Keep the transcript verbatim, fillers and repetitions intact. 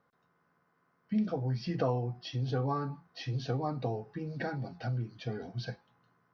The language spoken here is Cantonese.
邊個會知道淺水灣淺水灣道邊間雲吞麵最好食